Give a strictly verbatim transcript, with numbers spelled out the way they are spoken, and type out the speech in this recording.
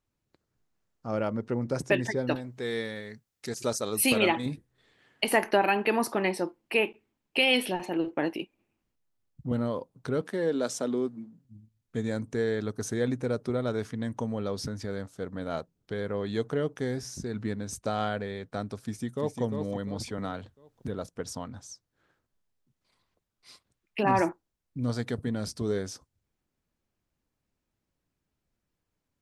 Ahora, me preguntaste Perfecto. inicialmente qué es la salud Sí, para mira, mí. exacto, arranquemos con eso. ¿Qué, qué es la salud para ti? Bueno, creo que la salud, mediante lo que sería literatura, la definen como la ausencia de enfermedad, pero yo creo que es el bienestar eh, tanto físico como emocional de las personas. No, s- Claro. no sé qué opinas tú de eso.